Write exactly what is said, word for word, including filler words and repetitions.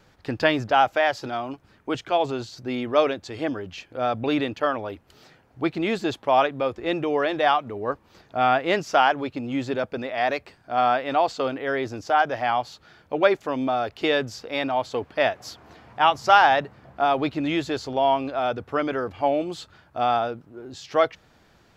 contains difascinone, which causes the rodent to hemorrhage, uh, bleed internally. We can use this product both indoor and outdoor. Uh, inside, we can use it up in the attic uh, and also in areas inside the house, away from uh, kids and also pets. Outside, uh, we can use this along uh, the perimeter of homes, uh, structures.